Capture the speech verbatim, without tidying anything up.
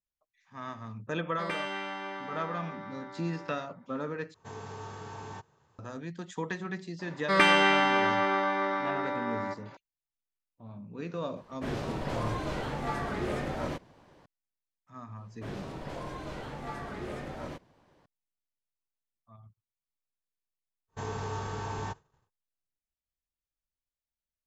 हाँ हाँ, पहले बड़ा बड़ा बड़ा बड़ा चीज था, बड़े बड़े था। अभी तो छोटे छोटे चीजें ज्यादा ज्यादा काम कर रहा है नैनो टेक्नोलॉजी से। हाँ वही तो आप देखो। हाँ हाँ सही कह रहे हो। हाँ